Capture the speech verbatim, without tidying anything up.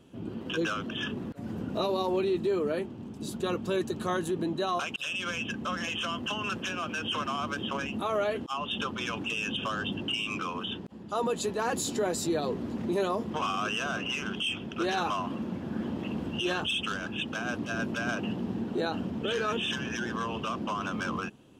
The Ducks. Oh, well, what do you do, right? Just got to play with the cards we've been dealt. Like, anyways, okay, so I'm pulling the pin on this one, obviously. All right. I'll still be okay as far as the team goes. How much did that stress you out, you know? Well, yeah, huge. Look yeah. Huge yeah. stress. Bad, bad, bad. Yeah, right on. As soon as we rolled up on him, it was